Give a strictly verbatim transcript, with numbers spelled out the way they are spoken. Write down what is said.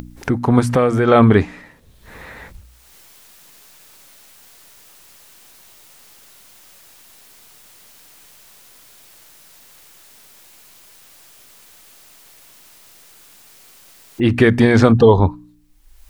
¿Tú cómo estás del hambre? ¿Y qué tienes antojo?